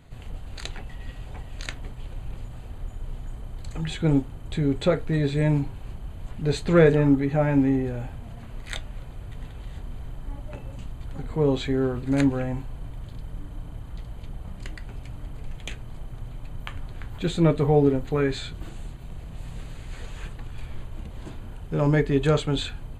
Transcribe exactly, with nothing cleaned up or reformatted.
I'm just going to tuck these in, this thread in behind the uh, the quills here, or the membrane, just enough to hold it in place. Then I'll make the adjustments